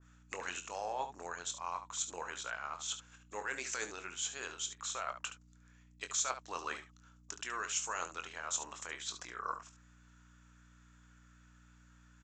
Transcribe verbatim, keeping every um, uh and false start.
nor his dog, nor his ox, nor his ass, nor anything that is his, except, except Lily, the dearest friend that he has on the face of the earth.